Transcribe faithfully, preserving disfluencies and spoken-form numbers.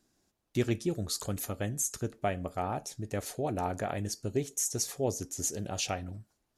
Die Regierungskonferenz tritt beim Rat mit der Vorlage eines Berichts des Vorsitzes in Erscheinung.